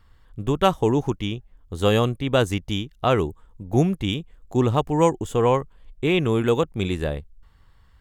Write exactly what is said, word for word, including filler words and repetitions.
দুটা সৰু সুঁতি, জয়ন্তী বা জিতি আৰু গোমতী কোলহাপুৰৰ ওচৰৰ এই নৈৰ লগত মিলি যায়।